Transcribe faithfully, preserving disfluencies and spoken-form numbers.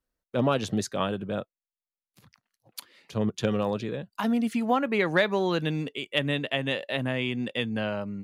am I just misguided about term- terminology there? I mean, if you want to be a rebel and an and an and a, and a, and um